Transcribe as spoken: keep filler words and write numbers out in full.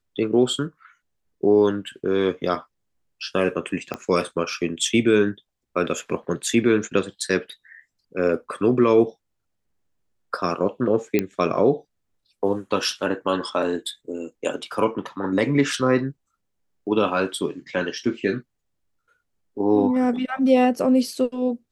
den großen. Und äh, ja, schneidet natürlich davor erstmal schön Zwiebeln, weil dafür braucht man Zwiebeln für das Rezept. Äh, Knoblauch, Karotten auf jeden Fall auch. Und da schneidet man halt, äh, ja, die Karotten kann man länglich schneiden oder halt so in kleine Stückchen. Oh, Ja, wir haben die ja jetzt auch nicht so